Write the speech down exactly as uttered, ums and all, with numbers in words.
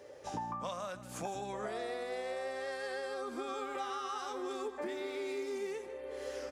but forever I will be